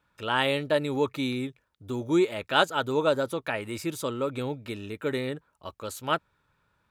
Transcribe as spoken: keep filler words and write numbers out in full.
client आनी वकील दोगूय एकाच आदवोगादाचो कायदेशीर सल्लो घेवंक गेल्लेकडेन अकस्मात